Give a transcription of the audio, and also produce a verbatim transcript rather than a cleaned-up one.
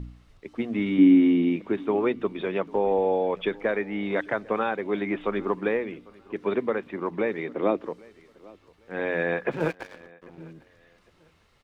e quindi in questo momento bisogna un po' cercare di accantonare quelli che sono i problemi, che potrebbero essere i problemi, che tra l'altro eh,